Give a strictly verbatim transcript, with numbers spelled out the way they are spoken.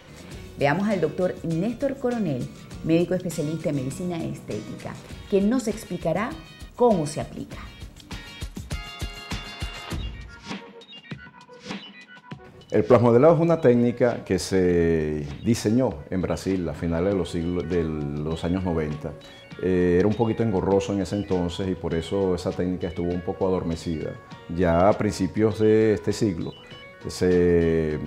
Veamos al doctor Néstor Coronel, médico especialista en medicina estética, quien nos explicará cómo se aplica. El plasmodelado es una técnica que se diseñó en Brasil a finales de los, siglos, de los años noventa. Eh, era un poquito engorroso en ese entonces y por eso esa técnica estuvo un poco adormecida. Ya a principios de este siglo se